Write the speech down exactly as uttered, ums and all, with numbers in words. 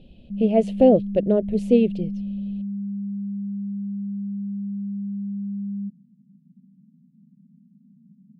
He has felt but not perceived it.